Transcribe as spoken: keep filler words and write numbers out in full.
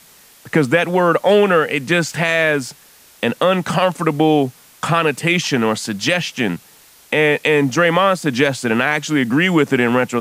Because that word owner, it just has an uncomfortable connotation or suggestion. And, and Draymond suggested, and I actually agree with it in retro.